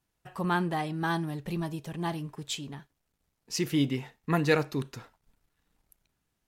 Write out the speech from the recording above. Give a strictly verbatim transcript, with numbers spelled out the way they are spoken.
raccomanda a Emmanuel prima di tornare in cucina. Si fidi, mangerà tutto.